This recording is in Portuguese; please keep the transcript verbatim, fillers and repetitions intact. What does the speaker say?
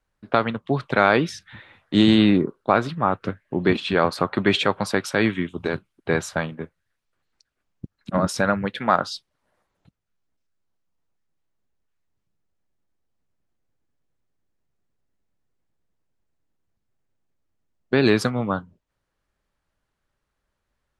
tá vindo por trás e quase mata o Bestial. Só que o Bestial consegue sair vivo de- dessa ainda. É uma cena muito massa. Beleza, meu mano.